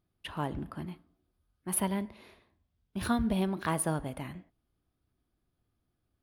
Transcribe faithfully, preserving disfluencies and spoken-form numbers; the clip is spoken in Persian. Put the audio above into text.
حال میکنه. مثلا میخوام بهم غذا بدن.